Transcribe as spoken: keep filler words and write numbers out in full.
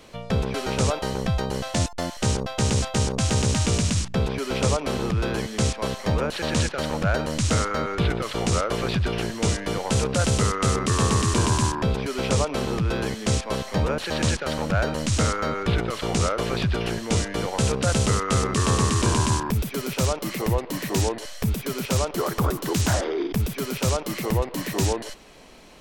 Monsieur de Chavannes. Monsieur de Chavannes, vous avez une émission à scandale. C'est, c'est, c'est un scandale. Euh, c'est un scandale. Enfin, c'est absolument une horreur totale. Euh, Monsieur de Chavannes, vous avez une émission à scandale. C'est, c'est, c'est un scandale. Euh, c'est un scandale. Enfin, c'est absolument une horreur totale. Euh, Monsieur de Chavannes, de Chavannes, de Chavannes. Monsieur de Chavannes, you are going to pay. Monsieur de Chavannes, de Chavannes, de Chavannes.